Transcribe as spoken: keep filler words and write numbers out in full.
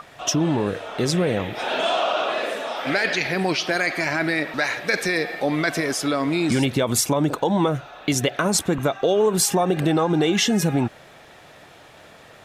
Tumor Israel. Unity of Islamic Ummah is the aspect that all of Islamic denominations have in